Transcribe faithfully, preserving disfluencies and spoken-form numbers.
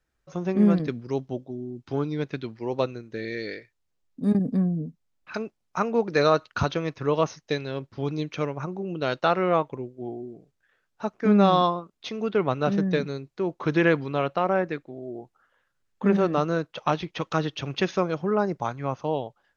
선생님한테 음, 물어보고 부모님한테도 물어봤는데 음, 음. 한, 한국 내가 가정에 들어갔을 때는 부모님처럼 한국 문화를 따르라 그러고 음, 학교나 친구들 만났을 음, 때는 또 그들의 문화를 따라야 되고 그래서 음, 나는 아직 저까지 정체성에 혼란이 많이 와서